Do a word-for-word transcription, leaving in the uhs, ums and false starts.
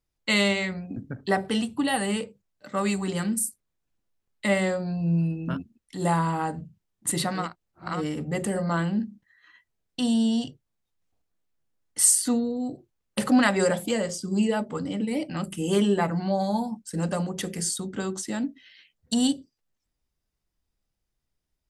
Eh, la película de Robbie Williams, eh, Ah, la, se llama eh, Better Man y su, es como una biografía de su vida, ponele, ¿no? Que él la armó, se nota mucho que es su producción y